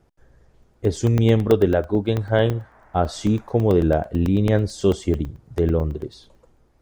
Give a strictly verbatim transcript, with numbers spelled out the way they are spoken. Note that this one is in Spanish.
Es un miembro de la Guggenheim así como de la Linnean Society de Londres.